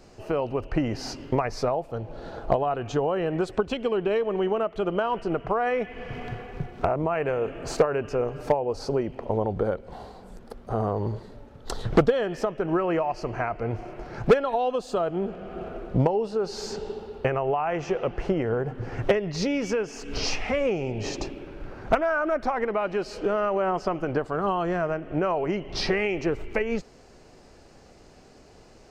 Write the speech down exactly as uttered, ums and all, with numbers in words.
filled with peace myself and a lot of joy. And this particular day when we went up to the mountain to pray, I might have started to fall asleep a little bit. Um, but then something really awesome happened. Then all of a sudden, Moses and Elijah appeared, and Jesus changed. I'm not, I'm not talking about just, uh, well, something different. Oh, yeah, that, no, he changed. His face